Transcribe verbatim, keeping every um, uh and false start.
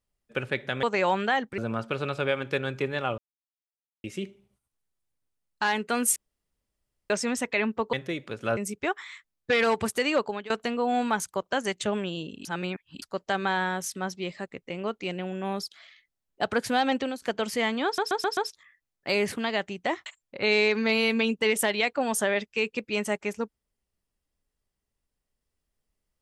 perfectamente. De onda, el Las demás personas obviamente no entienden algo. Y sí. Ah, entonces yo sí me sacaría un poco y pues la... al principio, pero pues te digo, como yo tengo mascotas, de hecho mi, a mi mascota más, más vieja que tengo tiene unos, aproximadamente unos catorce años, es una gatita, eh, me, me interesaría como saber qué, qué piensa, qué es lo